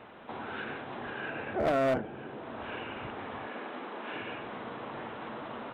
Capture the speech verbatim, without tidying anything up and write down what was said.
Uh,